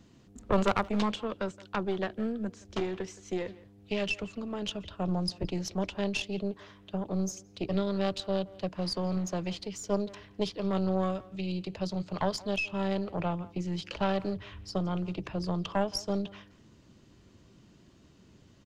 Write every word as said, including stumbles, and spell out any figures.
Unser Abi-Motto ist Abiletten mit Stil durchs Ziel. Wir als Stufengemeinschaft haben uns für dieses Motto entschieden, da uns die inneren Werte der Person sehr wichtig sind. Nicht immer nur, wie die Person von außen erscheinen oder wie sie sich kleiden, sondern wie die Personen drauf sind.